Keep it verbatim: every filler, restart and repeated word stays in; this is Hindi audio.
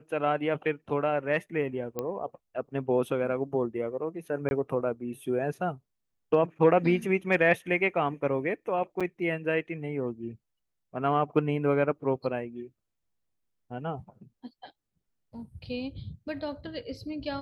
चला दिया फिर थोड़ा रेस्ट ले लिया करो। अप, अपने बॉस वगैरह को बोल दिया करो कि सर मेरे को थोड़ा भी इश्यू है ऐसा। तो आप थोड़ा बीच हम्म। बीच में रेस्ट लेके काम करोगे तो आपको इतनी एंजाइटी नहीं होगी, वरना आपको नींद वगैरह प्रॉपर आएगी, है ना। अच्छा। ओके। बट डॉक्टर इसमें क्या